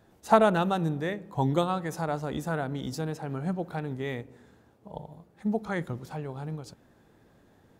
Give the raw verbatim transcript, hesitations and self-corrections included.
살아남았는데 건강하게 살아서 이 사람이 이전의 삶을 회복하는 게 어, 행복하게 결국 살려고 하는 거죠.